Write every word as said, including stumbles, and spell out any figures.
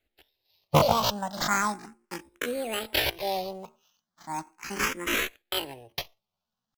He has modified the T-Rex game for Christmas Event.